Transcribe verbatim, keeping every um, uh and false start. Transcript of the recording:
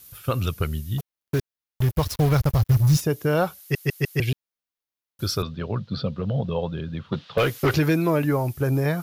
fin de l'après-midi. Les portes sont ouvertes à partir de dix-sept heures et, et, et que ça se déroule tout simplement en dehors des, des food trucks. Donc l'événement a lieu en plein air.